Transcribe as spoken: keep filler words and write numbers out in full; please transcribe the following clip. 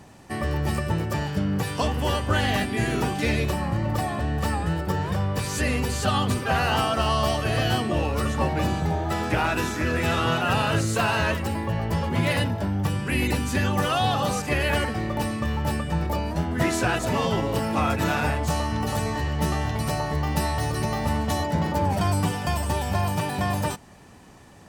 Hope for a brand new king. Sing songs about all them wars, hoping God is really on our side. We can read until we're all scared. Recite some old party lines.